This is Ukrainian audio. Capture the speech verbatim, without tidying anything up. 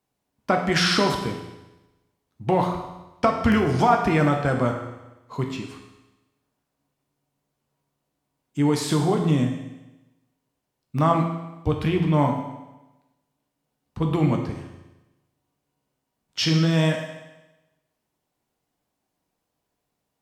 Та пішов ти, Бог, та плювати я на тебе хотів. І ось сьогодні нам потрібно подумати, чи не